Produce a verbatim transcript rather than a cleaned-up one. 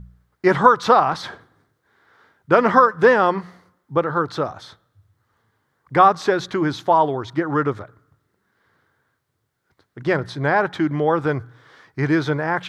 it hurts us. Doesn't hurt them, but it hurts us. God says to his followers, get rid of it. Again, it's an attitude more than it is an action.